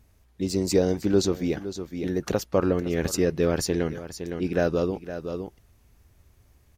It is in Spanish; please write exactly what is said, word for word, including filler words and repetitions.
Licenciado en Filosofía, en Letras por la Universidad de Barcelona y graduado